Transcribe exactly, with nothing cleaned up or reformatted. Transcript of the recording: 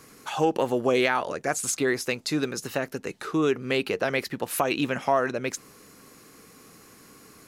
hope of a way out. Like, that's the scariest thing to them, is the fact that they could make it. That makes people fight even harder. That makes